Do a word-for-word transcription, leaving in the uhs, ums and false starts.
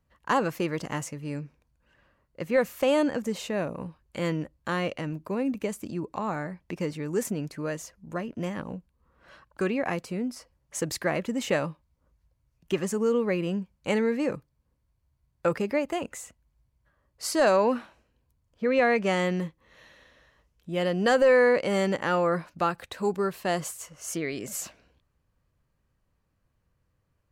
I have a favor to ask of you. If you're a fan of the show, and I am going to guess that you are because you're listening to us right now, go to your iTunes, subscribe to the show, give us a little rating and a review. Okay, great, thanks. So, here we are again, yet another in our Boktoberfest series.